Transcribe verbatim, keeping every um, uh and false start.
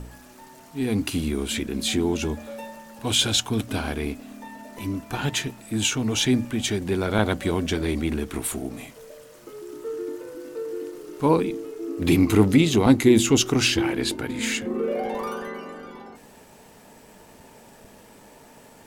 e anch'io, silenzioso, possa ascoltare in pace il suono semplice della rara pioggia dai mille profumi. Poi, d'improvviso, anche il suo scrosciare sparisce.